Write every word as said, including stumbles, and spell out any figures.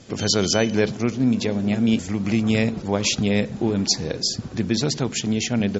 Profesor Zeidler różnymi działaniami w Lublinie właśnie U M C S. Gdyby został przeniesiony do